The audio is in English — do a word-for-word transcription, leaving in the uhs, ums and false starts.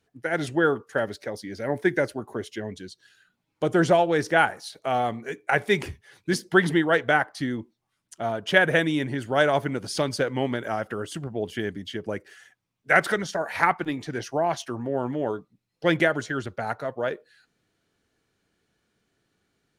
that is where Travis Kelce is. I don't think that's where Chris Jones is. But there's always guys. Um, I think this brings me right back to uh, Chad Henne and his ride off into the sunset moment after a Super Bowl championship. Like, that's going to start happening to this roster more and more. Blaine Gabbert here is a backup, right?